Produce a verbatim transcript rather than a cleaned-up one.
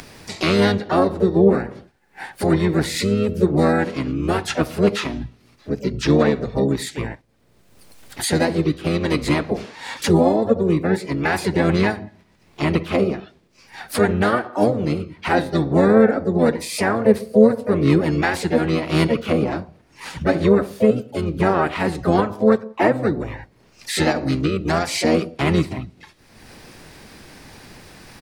and of the Lord. For you received the word in much affliction with the joy of the Holy Spirit, so that you became an example to all the believers in Macedonia and Achaia. For not only has the word of the Lord sounded forth from you in Macedonia and Achaia, but your faith in God has gone forth everywhere, so that we need not say anything.